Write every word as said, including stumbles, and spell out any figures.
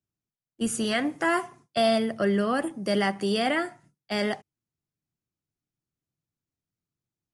Y sienta el olor de la tierra, el